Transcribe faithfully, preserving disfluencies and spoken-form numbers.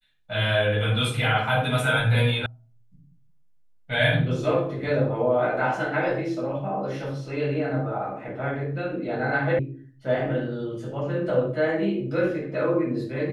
آه ليفاندوسكي على حد مثلا تاني، فاهم؟ بالظبط كده، هو ده احسن حاجه فيه الصراحه، الشخصيه دي انا ب- بحبها جدا، يعني انا احب، فاهم الصفات اللي انت قلتها دي بيرفكت قوي بالنسبه لي.